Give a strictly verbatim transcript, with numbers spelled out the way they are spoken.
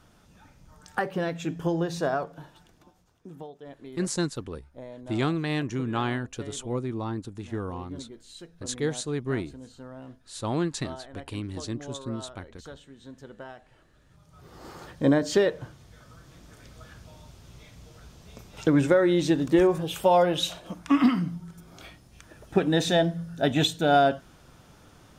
I can actually pull this out. Volt amp meter. Insensibly, and, uh, the young man drew nigher to the swarthy lines of the Hurons and scarcely breathed. So intense uh, became his interest more, in the spectacle. Uh, into the back. And that's it. It was very easy to do. As far as putting this in, I just uh,